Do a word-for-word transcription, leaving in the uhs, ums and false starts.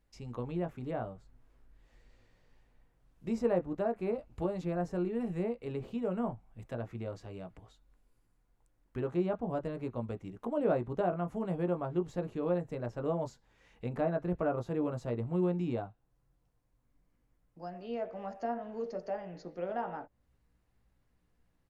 cinco mil afiliados. Dice la diputada que pueden llegar a ser libres de elegir o no estar afiliados a IAPOS. Pero que IAPOS va a tener que competir. ¿Cómo le va, diputada? Hernán Funes, Vero Maslup, Sergio Bernstein. La saludamos en Cadena tres para Rosario y Buenos Aires. Muy buen día. Buen día, ¿cómo están? Un gusto estar en su programa.